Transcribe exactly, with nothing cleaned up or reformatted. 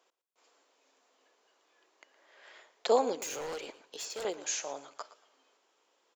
том и джорри и серый мышонок